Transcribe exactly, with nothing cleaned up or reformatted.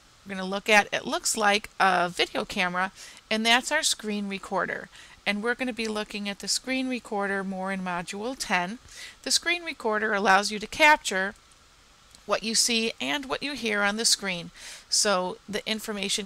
we're going to look at, it looks like a video camera, and that's our screen recorder. And we're going to be looking at the screen recorder more in Module ten. The screen recorder allows you to capture what you see and what you hear on the screen. So the information